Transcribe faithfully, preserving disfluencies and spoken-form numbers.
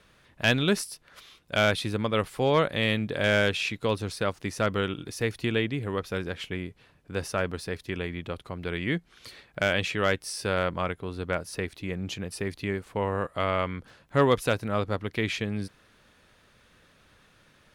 analyst. Uh, she's a mother of four, and uh, she calls herself the Cyber Safety Lady. Her website is actually the cyber safety lady dot com dot a u, uh, and she writes um, articles about safety and internet safety for um, her website and other publications.